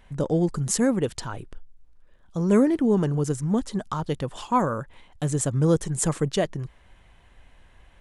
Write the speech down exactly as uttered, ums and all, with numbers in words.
the old conservative type. A learned woman was as much an object of horror as is a militant suffragette.